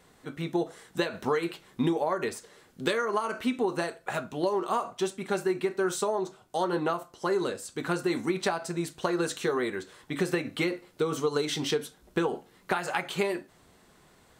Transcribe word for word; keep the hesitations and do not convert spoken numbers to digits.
The people that break new artists. There are a lot of people that have blown up just because they get their songs on enough playlists, because they reach out to these playlist curators, because they get those relationships built. Guys, I can't